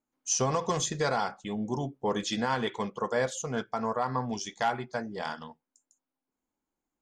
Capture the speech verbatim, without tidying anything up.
Sono considerati un gruppo originale e controverso nel panorama musicale italiano.